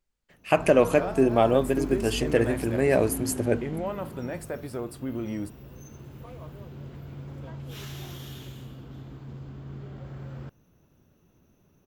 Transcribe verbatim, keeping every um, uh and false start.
حتى لو خدت معلومات بنسبة عشرين تلاتين في المية او ستين استفدت. In one of the next episodes we will use